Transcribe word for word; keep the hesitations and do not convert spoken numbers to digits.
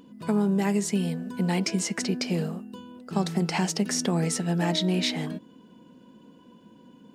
from a magazine in nineteen sixty-two called Fantastic Stories of Imagination.